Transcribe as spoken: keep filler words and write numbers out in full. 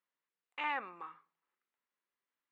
Emma.